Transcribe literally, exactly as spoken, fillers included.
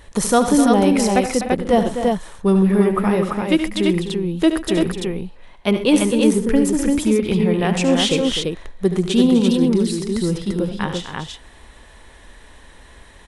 The Sultan lay expected but death when we heard a cry of victory, victory, victory, victory. And instantly the princess appeared in her natural shape, but the genie was reduced to a heap of ash.